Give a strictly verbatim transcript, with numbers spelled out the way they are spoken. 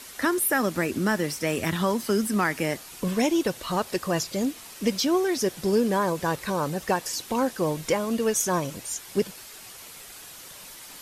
Come celebrate Mother's Day at Whole Foods Market. Ready to pop the question? The jewelers at Blue Nile dot com have got sparkle down to a science with